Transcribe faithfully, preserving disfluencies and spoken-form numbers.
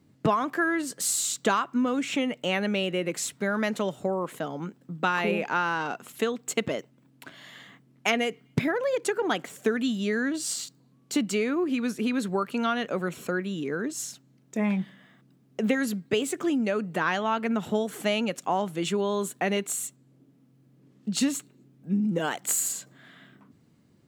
bonkers stop motion animated experimental horror film by cool. uh, Phil Tippett. And it apparently it took him like thirty years to do. He was he was working on it over thirty years. Dang. There's basically no dialogue in the whole thing. It's all visuals, and it's just nuts.